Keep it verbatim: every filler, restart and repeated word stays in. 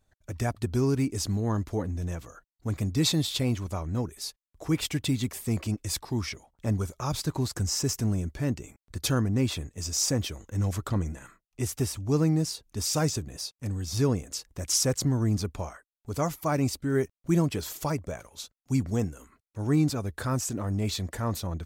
Adaptability is more important than ever. When conditions change without notice, quick strategic thinking is crucial. And with obstacles consistently impending, determination is essential in overcoming them. It's this willingness, decisiveness, and resilience that sets Marines apart. With our fighting spirit, we don't just fight battles, we win them. Marines are the constant our nation counts on to